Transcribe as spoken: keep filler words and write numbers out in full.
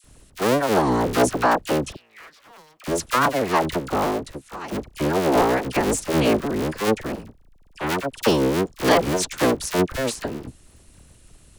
Being a lad was about eighteen years old, his father had to go to fight in a war against a neighboring country, and the king led his troops in person.